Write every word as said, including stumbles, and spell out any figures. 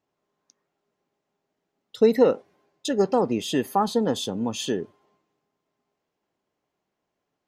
推特，这个到底是发生了什么事？